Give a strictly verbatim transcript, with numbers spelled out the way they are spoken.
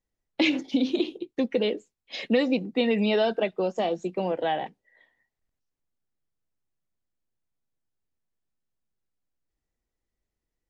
Sí, ¿tú crees? No sé si tienes miedo a otra cosa así como rara.